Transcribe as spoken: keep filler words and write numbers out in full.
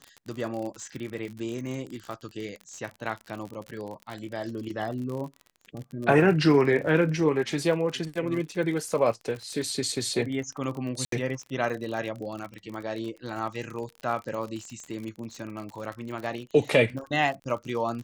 dobbiamo scrivere bene il fatto che si attraccano proprio a livello livello. Hai ragione, hai ragione, ci siamo, ci siamo dimenticati questa parte. Sì, sì, sì, sì. Riescono comunque sì. sia a respirare dell'aria buona, perché magari la nave è rotta, però dei sistemi funzionano ancora, quindi magari Ok, non è proprio an-